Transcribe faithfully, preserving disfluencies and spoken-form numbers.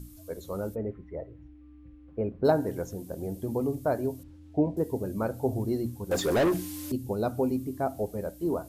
personas beneficiarias. El plan de reasentamiento involuntario cumple con el marco jurídico nacional y con la política operativa